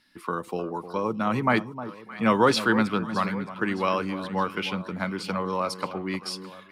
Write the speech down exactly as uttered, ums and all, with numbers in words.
for a full workload. Now he might, you know, Royce Freeman's been running pretty well. He was more efficient than Henderson over the last couple of weeks.